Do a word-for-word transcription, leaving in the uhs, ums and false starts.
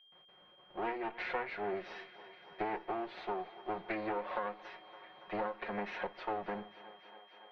Where your treasure is, there also will be your heart, the alchemist had told him.